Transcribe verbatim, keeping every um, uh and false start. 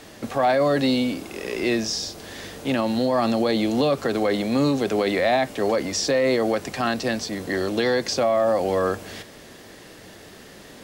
The priority is, you know, more on the way you look or the way you move or the way you act or what you say or what the contents of your lyrics are, or